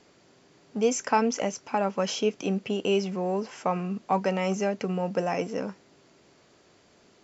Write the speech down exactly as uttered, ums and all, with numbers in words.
this comes as part of A shift in P A's role from organiser to mobiliser